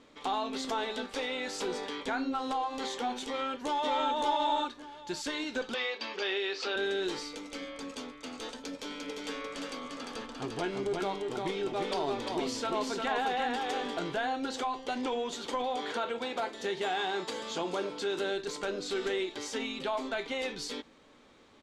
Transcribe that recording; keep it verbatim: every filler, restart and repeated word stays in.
All the smiling faces can along the Scotchwood Road to see the bleeding races. And when we've got the wheel back on, we set off again. And them has got their noses broke, had a way back to Yam. Some went to the dispensary to see Doctor Gibbs.